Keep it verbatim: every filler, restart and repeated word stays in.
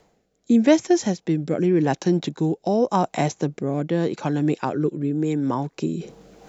investors has been broadly reluctant to go all out as the broader economic outlook remained murky